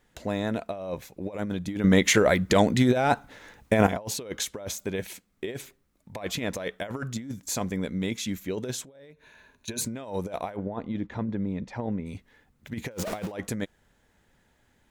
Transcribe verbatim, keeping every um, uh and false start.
plan of what I'm going to do to make sure I don't do that. And I also express that if, if by chance I ever do something that makes you feel this way, just know that I want you to come to me and tell me, because I'd like to make